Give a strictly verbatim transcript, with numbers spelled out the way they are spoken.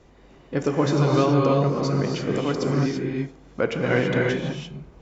If the horse is unwell, the doctor must arrange for the horse to receive veterinary attention.